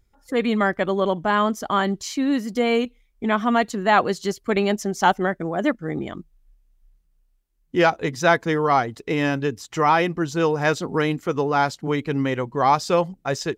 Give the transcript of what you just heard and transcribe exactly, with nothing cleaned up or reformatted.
soybean market a little bounce on Tuesday. You know, how much of that was just putting in some South American weather premium? Yeah, exactly right. And it's dry in Brazil. Hasn't rained for the last week in Mato Grosso. I said